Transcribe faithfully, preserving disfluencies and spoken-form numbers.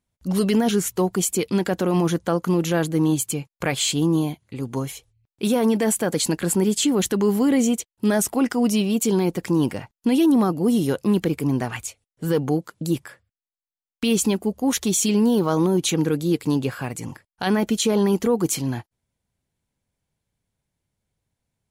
Глубина жестокости, на которую может толкнуть жажда мести, прощение, любовь. Я недостаточно красноречива, чтобы выразить, насколько удивительна эта книга, но я не могу ее не порекомендовать. The Book Geek. «Песня кукушки» сильнее волнует, чем другие книги Хардинг. Она печальна и трогательна,